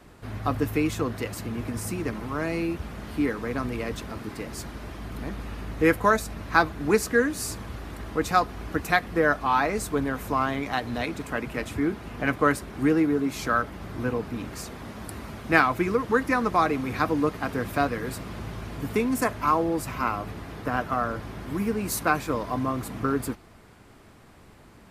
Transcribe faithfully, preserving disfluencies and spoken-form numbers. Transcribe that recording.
of the facial disc, and you can see them right here, right on the edge of the disc. Okay? They, of course, have whiskers, which help protect their eyes when they're flying at night to try to catch food, and of course, really, really sharp little beaks. Now, if we look, work down the body and we have a look at their feathers, the things that owls have that are really special amongst birds of